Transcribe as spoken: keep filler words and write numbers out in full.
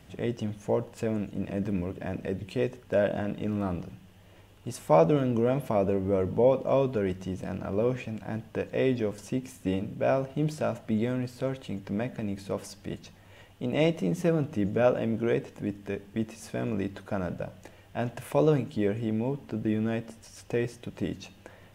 eighteen forty-seven in Edinburgh and educated there and in London. His father and grandfather were both authorities and Aloysian. At the age of sixteen, Bell himself began researching the mechanics of speech. In eighteen seventy, Bell emigrated with, the, with his family to Canada, and the following year he moved to the United States to teach.